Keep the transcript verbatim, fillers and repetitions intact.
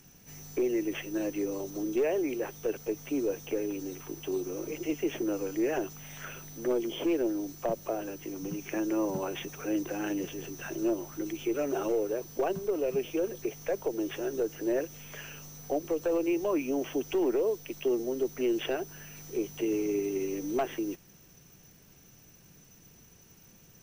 en el escenario mundial y las perspectivas que hay en el futuro. Esta es una realidad. No eligieron un papa latinoamericano hace cuarenta años, sesenta años, no, lo eligieron ahora, cuando la región está comenzando a tener un protagonismo y un futuro que todo el mundo piensa este, más significativo.